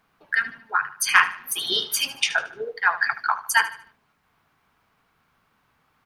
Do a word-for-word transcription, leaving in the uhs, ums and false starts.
毛巾或刷子清除污垢及角質